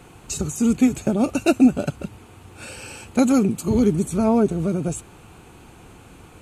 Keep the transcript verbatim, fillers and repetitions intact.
とかするって言ったやろ例えばここに三つ葉多いとかまだ出して